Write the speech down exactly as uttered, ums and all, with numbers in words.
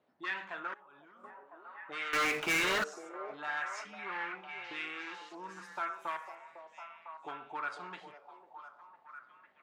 Bianca Olu, eh, que es la C E O de un startup con corazón mexicano.